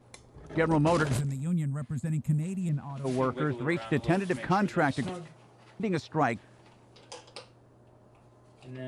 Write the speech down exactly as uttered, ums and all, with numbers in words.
General Motors and the union representing Canadian auto workers reached a tentative contract ending a strike